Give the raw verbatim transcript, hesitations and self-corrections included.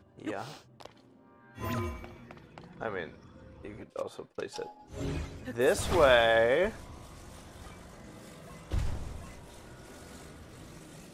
Yeah. I mean, you could also place it this way.